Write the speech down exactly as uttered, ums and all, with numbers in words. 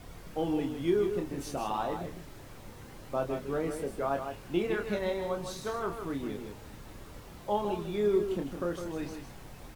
Only you can decide by the grace of God. Neither can anyone serve for you. Only you can personally